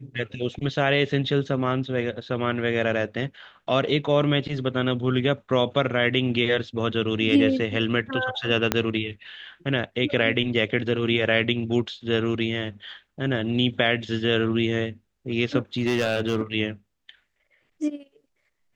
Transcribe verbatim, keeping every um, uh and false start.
रहते हैं, उसमें सारे एसेंशियल सामान वगैरह सामान वगैरह रहते हैं। और एक और मैं चीज़ बताना भूल गया, प्रॉपर राइडिंग गियर्स बहुत ज़रूरी है, जी जैसे जी हेलमेट तो हाँ। सबसे ज़्यादा ज़रूरी है है ना, एक राइडिंग जैकेट ज़रूरी है, राइडिंग बूट्स ज़रूरी हैं, है ना, नी पैड्स ज़रूरी है, ये सब चीज़ें ज़्यादा ज़रूरी है। जी